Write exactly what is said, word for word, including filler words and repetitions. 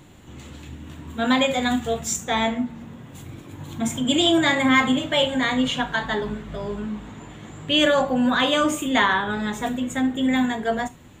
Mamalit ang fruit stand. Maski dili yung nana ha, dili pa yung nani siya katalungtong. Pero kung ayaw sila, mga something-something lang nagamas